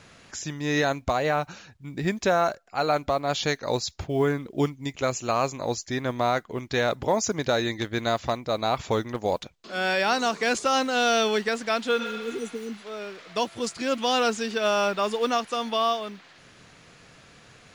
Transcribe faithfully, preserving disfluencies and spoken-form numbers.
Maximilian Bayer hinter Alan Banaszek aus Polen und Niklas Larsen aus Dänemark, und der Bronzemedaillengewinner fand danach folgende Worte. Äh, ja, nach gestern, äh, wo ich gestern ganz schön äh, doch frustriert war, dass ich äh, da so unachtsam war und